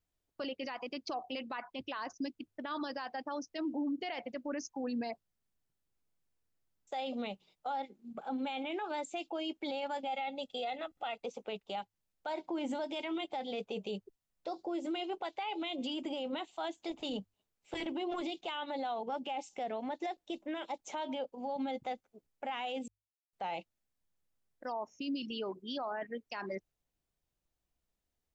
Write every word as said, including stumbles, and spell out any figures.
को लेके जाते थे चॉकलेट बांटने क्लास में, कितना मजा आता था। उस टाइम घूमते रहते थे पूरे स्कूल में। सही में। और ब- मैंने ना वैसे कोई प्ले वगैरह नहीं किया ना, पार्टिसिपेट किया, पर क्विज वगैरह में कर लेती थी। तो क्विज में भी पता है मैं जीत गई, मैं फर्स्ट थी। फिर भी मुझे क्या मिला होगा, गैस करो, मतलब कितना अच्छा गिव- वो मिलता, प्राइज होता है। ट्रॉफी मिली होगी और क्या मिल।